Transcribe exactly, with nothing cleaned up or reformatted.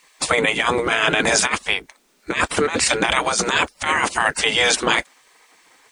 between a young man and his athlete, not to mention that it was not fair of her to use my